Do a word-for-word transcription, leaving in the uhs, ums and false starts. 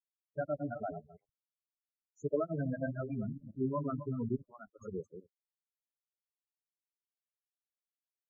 Catatan hal lain. Setelah menanyakan hal ini, Rasulullah langsung memberi orang tersebut.